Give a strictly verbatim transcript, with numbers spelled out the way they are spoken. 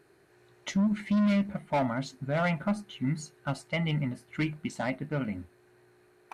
Two female performers wearing costumes are standing in the street beside a building.